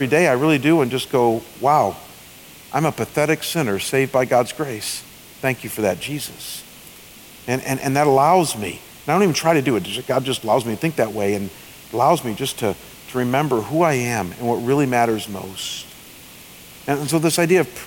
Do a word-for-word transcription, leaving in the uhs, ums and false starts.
every day, I really do, and just go, wow, I'm a pathetic sinner saved by God's grace. Thank you for that, Jesus. And, and, and that allows me, and I don't even try to do it, God just allows me to think that way, and allows me just to, to remember who I am and what really matters most. And so this idea of